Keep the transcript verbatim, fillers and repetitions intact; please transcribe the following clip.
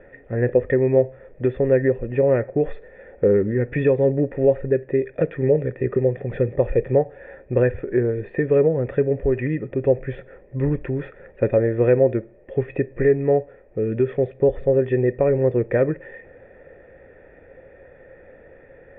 à n'importe quel moment de son allure durant la course. Euh, il y a plusieurs embouts pour pouvoir s'adapter à tout le monde, la télécommande fonctionne parfaitement. Bref, euh, c'est vraiment un très bon produit, d'autant plus Bluetooth, ça permet vraiment de profiter pleinement euh, de son sport sans être gêné par le moindre câble.